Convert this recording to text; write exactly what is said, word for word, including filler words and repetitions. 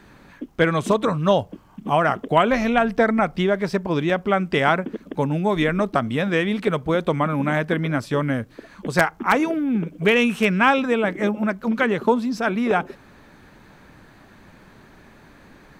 pero nosotros no. Ahora, ¿cuál es la alternativa que se podría plantear con un gobierno también débil que no puede tomar unas determinaciones? O sea, hay un berenjenal, de la, una, un callejón sin salida.